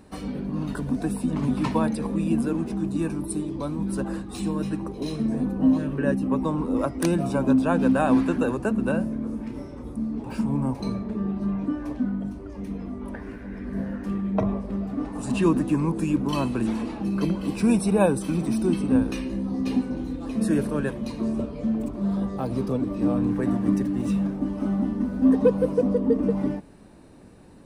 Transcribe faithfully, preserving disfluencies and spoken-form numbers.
Как будто в фильме, ебать, охуеть, за ручку держатся, ебануться, все, адек... ой, ой, блядь, и потом отель, джага-джага, да, вот это, вот это, да? Пошел нахуй. Сначала такие, ну ты еблан, блядь. Кому... Что я теряю? Скажите, что я теряю? Все, я в туалет. А, где туалет? Я не пойду, буду терпеть.